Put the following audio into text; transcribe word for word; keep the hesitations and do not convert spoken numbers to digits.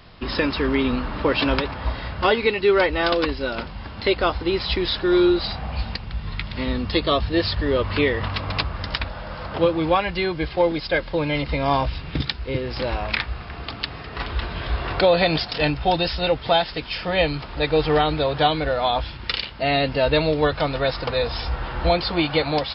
sensor reading portion of it. All you're going to do right now is uh, take off these two screws and take off this screw up here. What we want to do before we start pulling anything off is uh, go ahead and, and pull this little plastic trim that goes around the odometer off, and uh, then we'll work on the rest of this. Once we get more